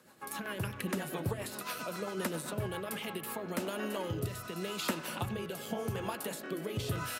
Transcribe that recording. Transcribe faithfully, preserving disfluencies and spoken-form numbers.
Time I could never rest, alone in a zone, and I'm headed for an unknown destination. I've made a home in my desperation.